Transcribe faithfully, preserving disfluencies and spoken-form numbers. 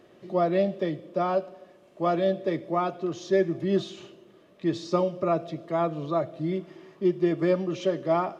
quarenta e quatro serviços que são praticados aqui e devemos chegar